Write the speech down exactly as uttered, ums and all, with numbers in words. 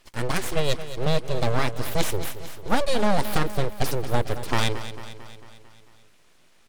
And that's me making the right decisions. When do you know that something isn't worth your time?